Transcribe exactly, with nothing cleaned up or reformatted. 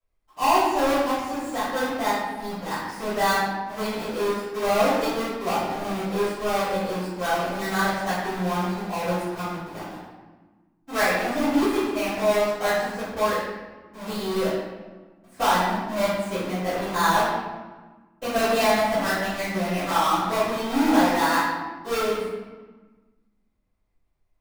Also, it has to separate that feedback so that when it is grow, it is grow. When it is grow, it is grow. And you're not expecting one to always come together. Right, and so these examples are to support the fun myth statement that we have. If O D M isn't working, you're doing it wrong. What we mean by that is